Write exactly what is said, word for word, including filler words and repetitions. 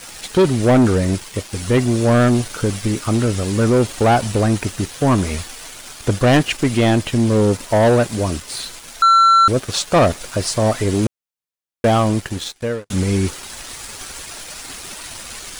stood wondering if the big worm could be under the little flat blanket before me. The branch began to move all at once. With a start, I saw a little down to stare at me.